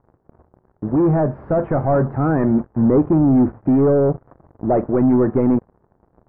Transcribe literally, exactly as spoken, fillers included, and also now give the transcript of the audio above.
we had such a hard time making you feel like when you were gaining